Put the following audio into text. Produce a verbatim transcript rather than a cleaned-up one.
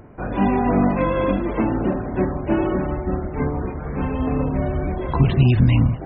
Good evening.